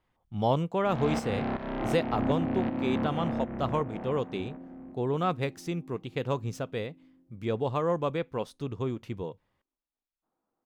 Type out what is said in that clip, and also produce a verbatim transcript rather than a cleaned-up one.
মন কৰা হৈছে যে আগন্তুক কেইটামান সপ্তাহৰ ভিতৰতেই ক'ৰোনা ভেকচিন প্ৰতিষেধক হিচাপে ব্যৱহাৰৰ বাবে প্ৰস্তুত হৈ উঠিব।